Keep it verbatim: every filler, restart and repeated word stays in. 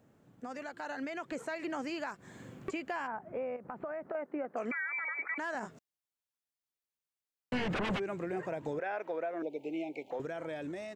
No dio la cara, al menos que salga y nos diga, chica, eh, pasó esto, esto y esto. No, nada. También tuvieron problemas para cobrar, cobraron lo que tenían que cobrar realmente.